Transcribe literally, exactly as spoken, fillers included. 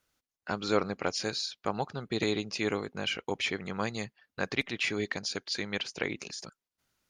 Обзорный процесс помог нам переориентировать наше общее внимание на три ключевые концепции миростроительства.